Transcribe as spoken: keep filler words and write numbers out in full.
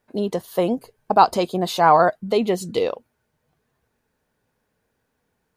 need to think about taking a shower, they just do.